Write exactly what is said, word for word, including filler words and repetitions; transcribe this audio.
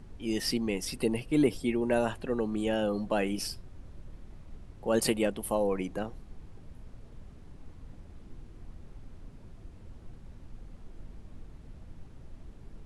Y decime, si tenés que elegir una gastronomía de un país, ¿cuál sería tu favorita?